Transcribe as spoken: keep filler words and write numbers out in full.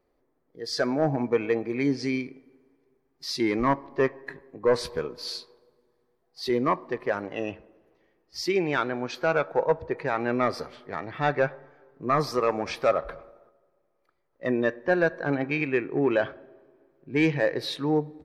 يسموهم بالإنجليزي سينوبتيك جوسبلز. سينوبتيك يعني إيه؟ سين يعني مشترك، وأوبتيك يعني نظر، يعني حاجة نظرة مشتركة. إن الثلاث أناجيل الأولى ليها أسلوب